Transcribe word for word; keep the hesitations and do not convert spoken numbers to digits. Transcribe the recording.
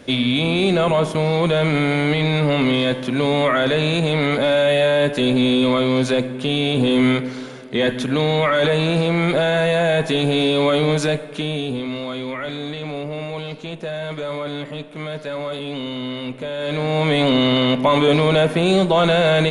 إن رسولا منهم يتلو عليهم آياته ويزكيهم يتلو عليهم آياته ويزكيهم ويعلمهم الكتاب والحكمة وإن كانوا من قبل لفي ضلال